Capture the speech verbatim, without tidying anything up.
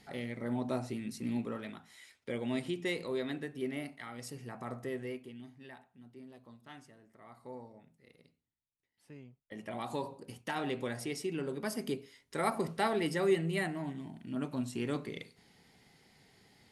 eh, remota sin, sin ningún problema. Pero como dijiste, obviamente tiene a veces la parte de que no es la, no tiene la constancia del trabajo, eh, Sí, el trabajo estable, por así decirlo. Lo que pasa es que trabajo estable ya hoy en día no, no, no lo considero que,